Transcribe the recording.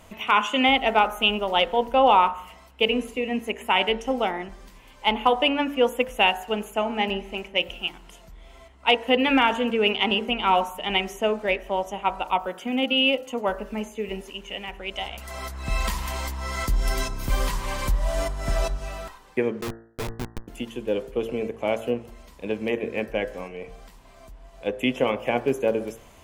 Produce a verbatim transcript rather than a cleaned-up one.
I'm passionate about seeing the light bulb go off, getting students excited to learn, and helping them feel success when so many think they can't. I couldn't imagine doing anything else, and I'm so grateful to have the opportunity to work with my students each and every day. Give a teacher that have pushed me in the classroom and have made an impact on me. A teacher on campus that is a